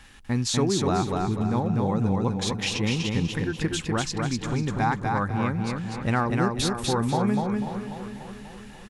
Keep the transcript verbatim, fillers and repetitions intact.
And so we left with no more than looks exchanged and fingertips resting between the back of our hands and our lips for a moment.